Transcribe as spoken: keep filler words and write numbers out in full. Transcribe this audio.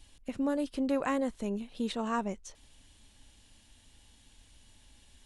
If money can do anything, he shall have it.